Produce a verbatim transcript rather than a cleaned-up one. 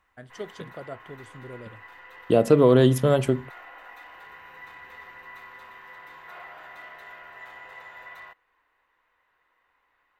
Yani çok çabuk adapte olursun buralara. Ya tabii oraya gitmeden çok